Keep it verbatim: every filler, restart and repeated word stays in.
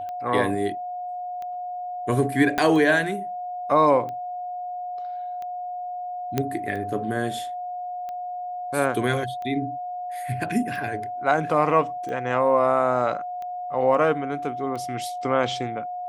اه. يعني رقم كبير قوي يعني. اه. ممكن يعني، طب ماشي. ها. ستمية وعشرين. اي حاجه. لا انت قربت يعني، هو هو قريب من اللي انت بتقوله بس مش ستمية وعشرين لا.